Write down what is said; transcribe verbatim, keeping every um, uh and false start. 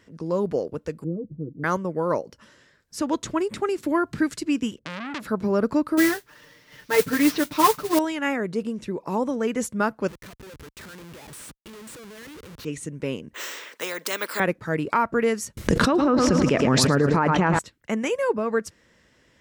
global with the growth around the world. So will twenty twenty-four prove to be the end of her political career? My producer Paul Caroli and I are digging through all the latest muck with a couple of returning guests, Ian Silveri and Jason Bain. They are Democratic Party operatives, the co-hosts of the Get More Smarter podcast, and they know Boeberts.